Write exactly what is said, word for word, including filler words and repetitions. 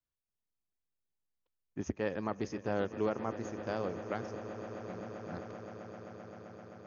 Dice que es más visitado, el lugar más visitado en Francia. Ujú. Ah,